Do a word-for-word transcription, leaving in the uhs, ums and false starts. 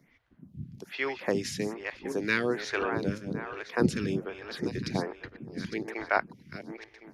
The fuel casing is a narrow cylinder cantilever to the tank, sweeping back